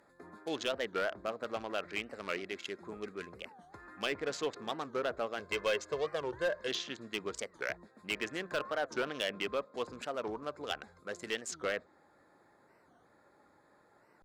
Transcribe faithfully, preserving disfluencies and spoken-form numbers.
Бұл жағдайда бағдарламалар жиынтығына ерекше көңіл бөлінген. Microsoft мамандары аталған девайсты қолдануды іс жүзінде көрсетті. Негізінен корпорацияның әмбебап қосымшалар орнатылған, мәселен Skype,